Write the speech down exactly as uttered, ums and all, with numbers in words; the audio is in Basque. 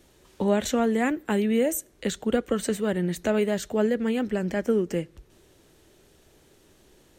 Oarsoaldean, adibidez, eskura prozesuaren eztabaida eskualde mailan planteatu dute.